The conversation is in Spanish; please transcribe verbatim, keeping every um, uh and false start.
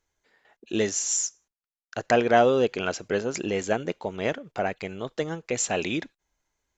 Les, a tal grado de que en las empresas les dan de comer para que no tengan que salir